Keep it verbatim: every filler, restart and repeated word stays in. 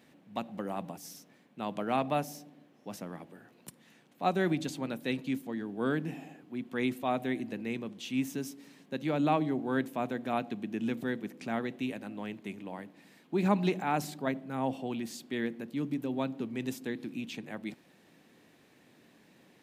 but Barabbas. Now Barabbas was a robber. Father, we just want to thank you for your word. We pray, Father, in the name of Jesus, that you allow your word, Father God, to be delivered with clarity and anointing, Lord. We humbly ask right now, Holy Spirit, that you'll be the one to minister to each and every